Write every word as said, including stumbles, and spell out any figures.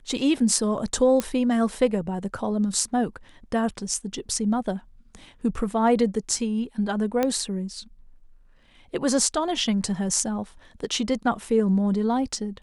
She even saw a tall female figure by the column of smoke, doubtless the gypsy mother, who provided the tea and other groceries. It was astonishing to herself that she did not feel more delighted.